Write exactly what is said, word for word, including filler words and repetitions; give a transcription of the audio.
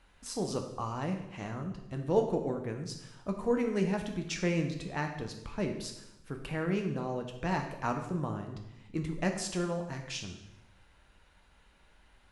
Muscles of eye, hand, and vocal organs accordingly have to be trained to act as pipes for carrying knowledge back out of the mind into external action.